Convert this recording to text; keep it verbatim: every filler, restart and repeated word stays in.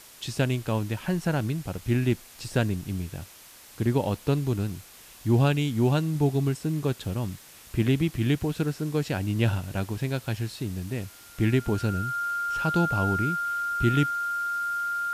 지사님 가운데 한 사람인 바로 빌립 지사님입니다. 그리고 어떤 분은 요한이 요한복음을 쓴 것처럼 빌립이 빌립보서를 쓴 것이 아니냐라고 생각하실 수 있는데, 빌립보서는 사도 바울이 빌립